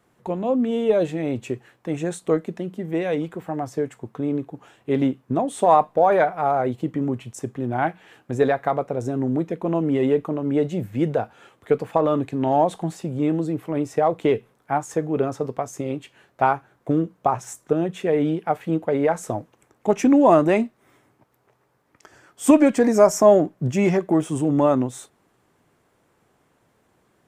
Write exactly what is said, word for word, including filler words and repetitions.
Economia, gente. Tem gestor que tem que ver aí que o farmacêutico clínico, ele não só apoia a equipe multidisciplinar, mas ele acaba trazendo muita economia, e a economia de vida, porque eu tô falando que nós conseguimos influenciar o quê? A segurança do paciente, tá? Com bastante aí afinco aí ação. Continuando, hein? Subutilização de recursos humanos